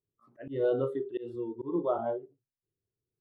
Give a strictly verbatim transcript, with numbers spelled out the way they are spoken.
italiano, foi preso no Uruguai.